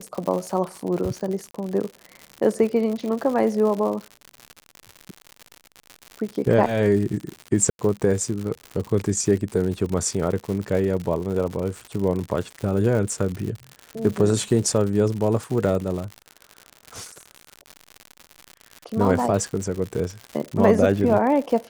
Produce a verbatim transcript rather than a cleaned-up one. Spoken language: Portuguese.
com a bola, se ela furou, se ela escondeu. Eu sei que a gente nunca mais viu a bola. Porque, cara, É, isso acontece, acontecia aqui também, tinha uma senhora quando caía a bola, mas era bola de futebol no pátio dela, já era, tu sabia? Depois uhum, acho que a gente só via as bolas furadas lá. que Não é maldade. fácil quando isso acontece. É, Mas o Maldade, né? pior é que a,